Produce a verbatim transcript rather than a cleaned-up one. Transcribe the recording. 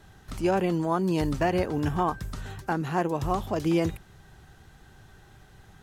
اختیار وانین بر اونها ام هر وها خودین